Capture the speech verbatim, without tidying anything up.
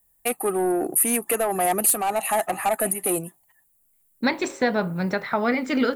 ياكل وفيه وكده وما يعملش معانا الح- الحركة دي تاني. ما انت السبب، انت هتحوري، انت اللي